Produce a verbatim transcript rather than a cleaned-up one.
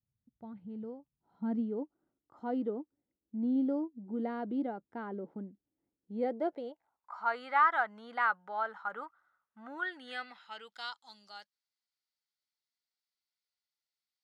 पहेँलो, हरियो, खैरो, नीलो, गुलाबी र कालो हुन्। यद्यपि खैरा र नीला बलहरू मूल नियमहरूका अङ्ग